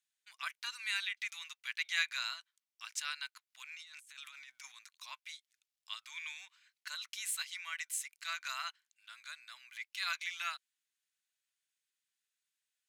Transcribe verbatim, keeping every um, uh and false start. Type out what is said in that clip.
ಅಟ್ಟದ ಮ್ಯಾಲಿಟ್ಟಿದ್ ಒಂದು ಪೆಟಗ್ಯಾಗ ಅಚಾನಕ್ ಪೊನ್ನಿಯನ್ ಸೆಲ್ವನ್ ಇದ್ದು ಒಂದು ಕಾಪಿ, ಅದೂನು ಕಲ್ಕಿ ಸಹಿ ಮಾಡಿದ್ ಸಿಕ್ಕಾಗ ನಂಗ ನಂಬ್ಲಿಕ್ಕೆ ಆಗ್ಲಿಲ್ಲ.